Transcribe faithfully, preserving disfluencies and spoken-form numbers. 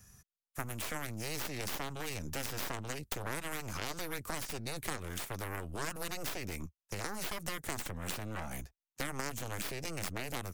From ensuring easy assembly and disassembly to ordering highly requested new colors for their award-winning seating, they always have their customers in mind. Their modular seating is made out of